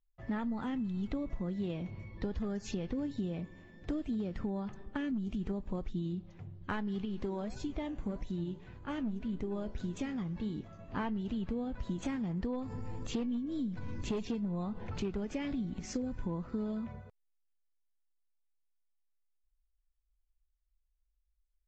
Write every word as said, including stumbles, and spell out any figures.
南无阿弥多婆耶，多托且多耶，多地耶托阿弥地多婆毗，阿弥利多悉丹婆毗，阿弥利多毗迦兰帝，阿弥利多毗迦兰多，切弥尼切切挪智多迦利娑婆诃。